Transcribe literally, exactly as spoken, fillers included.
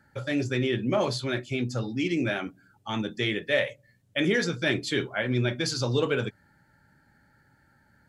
the things they needed most when it came to leading them on the day-to-day. And here's the thing too, I mean, like, this is a little bit of the